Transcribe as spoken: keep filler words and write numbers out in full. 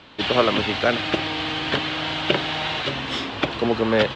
a la mexicana. Como que me